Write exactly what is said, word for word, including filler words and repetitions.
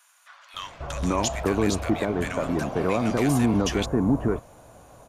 No, todo el hospital está bien, pero anda un niño que hace mucho...